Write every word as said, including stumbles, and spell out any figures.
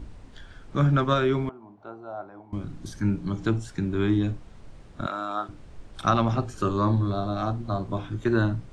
رحنا بقى يوم المنتزه على يوم اسكن... مكتبة اسكندرية، آه، على محطة الرمل، على قعدنا على البحر كده يعني.